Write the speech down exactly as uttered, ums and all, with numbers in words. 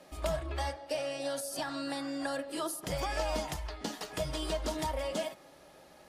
Importa que yo sea menor que usted. El D J ponga reggaetón.